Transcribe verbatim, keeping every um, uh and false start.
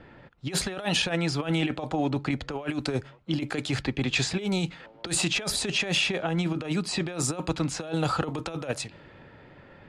Если раньше они звонили по поводу криптовалюты или каких-то перечислений, то сейчас все чаще они выдают себя за потенциальных работодателей.